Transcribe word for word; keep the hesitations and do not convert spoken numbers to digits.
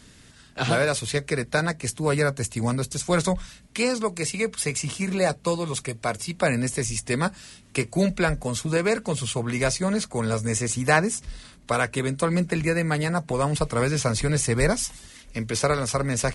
a través de la Sociedad Queretana, que estuvo ayer atestiguando este esfuerzo. ¿Qué es lo que sigue? Pues exigirle a todos los que participan en este sistema que cumplan con su deber, con sus obligaciones, con las necesidades, para que eventualmente el día de mañana podamos, a través de sanciones severas, empezar a lanzar mensajes